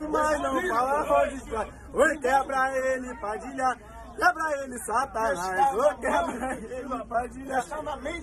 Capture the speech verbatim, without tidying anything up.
Mas não fala rodiscar. Oi, quebra ele, Padilha. Quebra ele, Satanás. Oi, quebra ele, Padilha.